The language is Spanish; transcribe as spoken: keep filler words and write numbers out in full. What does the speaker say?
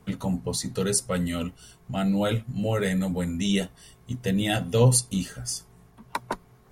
el compositor español Manuel Moreno Buendía y tenía dos hijas.